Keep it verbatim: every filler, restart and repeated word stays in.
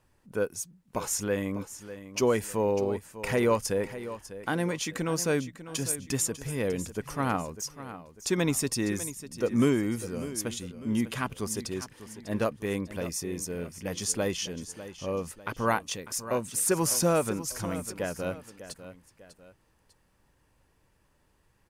that's bustling, bustling joyful, joyful chaotic, chaotic, and in which you can also you can also just disappear just into the crowds. The crowd. Too many cities, Too many cities that move, that move especially that new especially capital new cities, capital cities, end up being places of places legislation, legislation, of apparatchiks, of civil servants coming together.